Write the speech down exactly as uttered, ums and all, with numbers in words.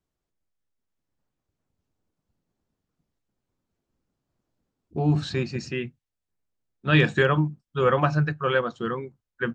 Uf, sí, sí, sí. No, y ellos tuvieron, tuvieron bastantes problemas. Tuvieron, le-